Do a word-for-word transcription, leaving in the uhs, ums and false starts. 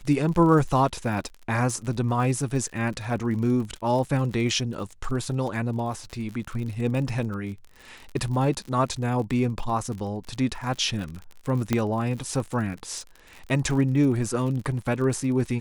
The emperor thought that, as the demise of his aunt had removed all foundation of personal animosity between him and Henry, it might not now be impossible to detach him from the alliance of France, and to renew his own confederacy with